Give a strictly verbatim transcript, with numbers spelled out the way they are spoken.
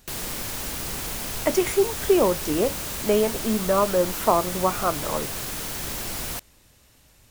Ydych chi'n priodi neu yn uno mewn ffordd wahanol?